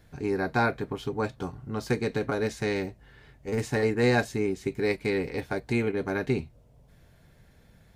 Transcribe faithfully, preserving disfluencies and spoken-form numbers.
Hidratarte, por supuesto. No sé qué te parece esa idea, si, si crees que es factible para ti.